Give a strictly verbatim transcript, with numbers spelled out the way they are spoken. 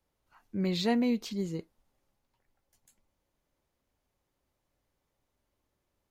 Mais jamais utilisé.